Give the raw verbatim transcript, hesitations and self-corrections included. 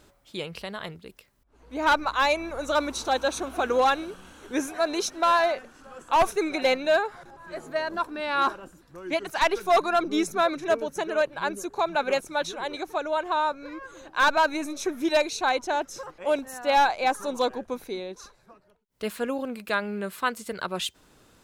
Hier ein kleiner Einblick. Wir haben einen unserer Mitstreiter schon verloren. Wir sind noch nicht mal auf dem Gelände. Es werden noch mehr. Wir hätten uns eigentlich vorgenommen, diesmal mit hundert Prozent der Leuten anzukommen, da wir letztes Mal schon einige verloren haben. Aber wir sind schon wieder gescheitert und der erste unserer Gruppe fehlt. Der verloren gegangene fand sich dann aber später